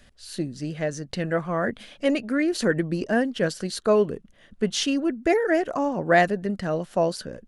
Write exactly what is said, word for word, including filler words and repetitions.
Susie has a tender heart, and it grieves her to be unjustly scolded, but she would bear it all rather than tell a falsehood.